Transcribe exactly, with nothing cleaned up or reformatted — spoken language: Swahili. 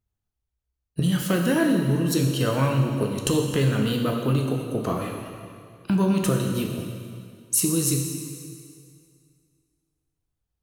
Ni afadhali uburuze mkia wangu kwenye tope na miiba kuliko kukupa wewe, mbwa mwitu alijibu. Siwezi